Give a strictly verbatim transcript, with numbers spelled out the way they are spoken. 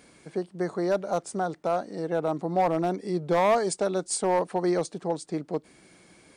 Jag fick besked att smälta redan på morgonen idag. Istället så får vi oss till tåls till på